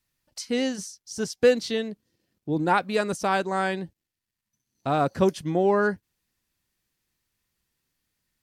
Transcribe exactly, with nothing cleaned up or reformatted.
his suspension, will not be on the sideline. Uh, Coach Moore